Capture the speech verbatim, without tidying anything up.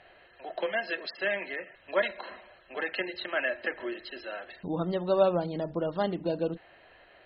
ngukomeze usenge ngo ariko ngureke n'ikimana yateguye kizabe. Ubuhamya bw'ababanye na Buravan bwagarutse